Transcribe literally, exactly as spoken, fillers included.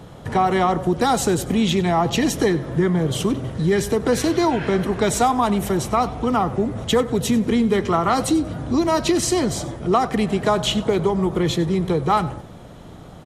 care ar putea să sprijine aceste demersuri este P S D-ul, pentru că s-a manifestat până acum, cel puțin prin declarații, în acest sens. L-a criticat și pe domnul președinte Dan.